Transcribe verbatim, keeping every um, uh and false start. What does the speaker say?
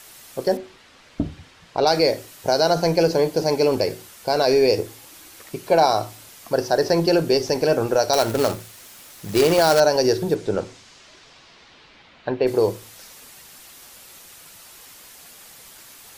Okay. అలాగే ప్రధాన సంఖ్యలు సంయుక్త సంఖ్యలు ఉంటాయి, కానీ అవి వేరు. ఇక్కడ మరి సరి సంఖ్యలు బేస్ సంఖ్యలు రెండు రకాలు అంటున్నాం. దేని ఆధారంగా చేసుకుని చెప్తున్నాం అంటే ఇప్పుడు